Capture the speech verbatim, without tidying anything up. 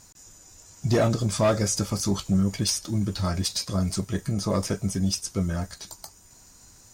Die anderen Fahrgäste versuchten möglichst unbeteiligt dreinzublicken, so als hätten sie nichts bemerkt.